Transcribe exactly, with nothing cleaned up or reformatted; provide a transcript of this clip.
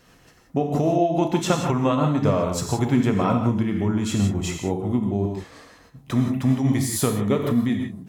뭐 그것도 참 볼만합니다. 그래서 거기도 이제 많은 분들이 몰리시는 곳이고 거기 뭐 둥, 둥둥비섬인가 둥비